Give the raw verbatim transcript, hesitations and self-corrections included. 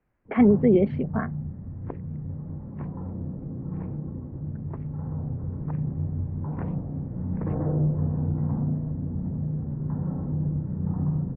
看你自己的喜欢。